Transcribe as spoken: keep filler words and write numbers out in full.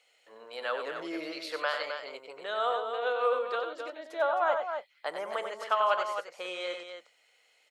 And, you know, the music's dramatic, and you think, no, no, Don's gonna die. And then when the TARDIS appeared,